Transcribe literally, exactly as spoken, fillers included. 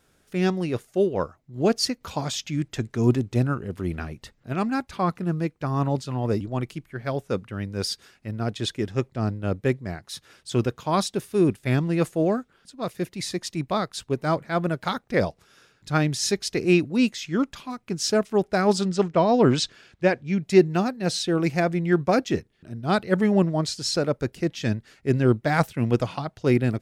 family of four, what's it cost you to go to dinner every night? And I'm not talking to McDonald's and all that. You want to keep your health up during this and not just get hooked on uh, Big Macs. So the cost of food, family of four, it's about fifty, sixty bucks without having a cocktail. Times six to eight weeks, you're talking several thousands of dollars that you did not necessarily have in your budget. And not everyone wants to set up a kitchen in their bathroom with a hot plate and a